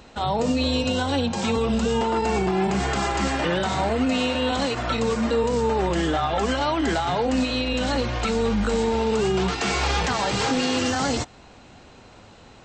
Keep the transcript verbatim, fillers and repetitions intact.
เรามีไลค์อยู่ดูเรามีไลค์อยู่ดูเราเราเรามีไลค์อยู่ดูเรามีไลค์